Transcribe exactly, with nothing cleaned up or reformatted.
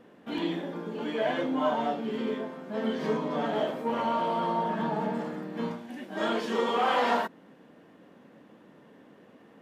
Priez-moi, pire, un jour à la fois, un jour à la fois.